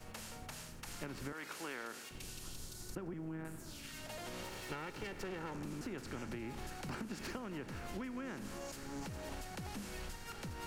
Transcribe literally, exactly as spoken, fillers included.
And it's very clear that we win. Now, I can't tell you how messy it's going to be, but I'm just telling you, we win.